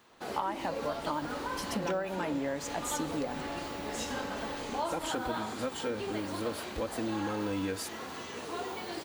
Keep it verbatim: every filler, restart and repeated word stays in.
I have worked on during my years at C B N. Zawsze, zawsze wzrost płacy minimalnej jest